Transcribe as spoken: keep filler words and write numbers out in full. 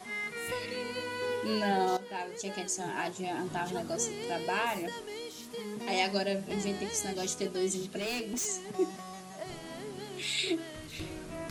Não, cara, tinha que adiantar um negócio de trabalho. Aí agora eu inventei esse negócio de ter dois empregos.